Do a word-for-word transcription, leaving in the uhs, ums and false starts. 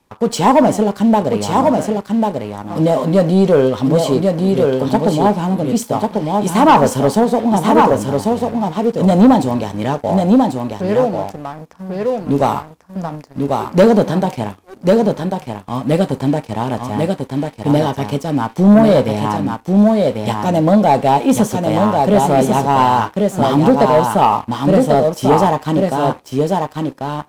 자꾸 지하고만 있으려고 그래요. 지하고만 있으려고 한다 그래요. 언제 언제 니를 한 번씩 언제 니를 꼼짝도 못하게 하는 건 있어. 이 사람하고 서로 서로 조금만 사람하고 서로 서로 조금만 합의도. 언제 니만 좋은 게 아니라고. 언제 니만 좋은 게 아니라고. 외로움 없이 많이 탄. 외로움 누가 남자. 누가 내가 더 단다 해라. 내가 더 단다 해라. 어, 내가 더 단다 해라. 알았지? 어, 내가 더 단다 해라. 내가 아까 했잖아. 부모에 대한 부모에 대한 약간의 뭔가가 있었을 거야. 뭔가 그래서 야가 그래서 마음 둘 데가 없어. 마음 둘 데가 없어. 지 여자라 하니까 지 여자라 하니까